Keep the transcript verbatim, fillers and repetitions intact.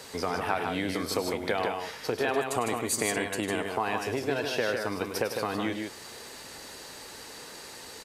on how to use them so we don't. So down with Tony from Standard T V and Appliance, and he's going to share some of the tips on you.